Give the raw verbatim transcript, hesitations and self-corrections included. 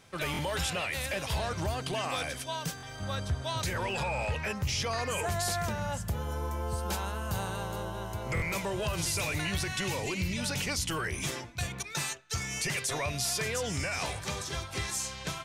Saturday, March ninth at Hard Rock Live. Daryl Hall and John Oates. The number one selling music duo in music history. Tickets are on sale now.